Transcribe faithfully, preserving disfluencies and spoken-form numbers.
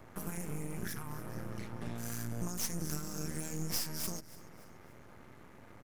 会上，陌生的人是否